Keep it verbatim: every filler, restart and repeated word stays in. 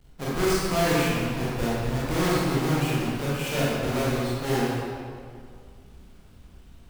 Aproximação